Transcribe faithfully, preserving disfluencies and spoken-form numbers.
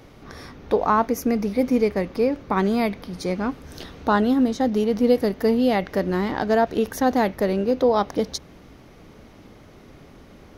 तो आप इसमें धीरे धीरे करके पानी ऐड कीजिएगा। पानी हमेशा धीरे धीरे करके ही ऐड करना है। अगर आप एक साथ ऐड करेंगे तो आपके